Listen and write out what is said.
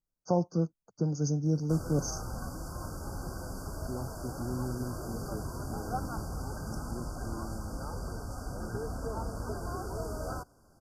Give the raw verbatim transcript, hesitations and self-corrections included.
falta que temos hoje em dia de leitores. Eu acho que é